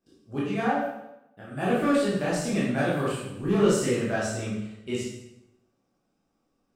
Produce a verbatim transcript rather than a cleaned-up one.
Would you have? Now, metaverse investing and metaverse real estate investing is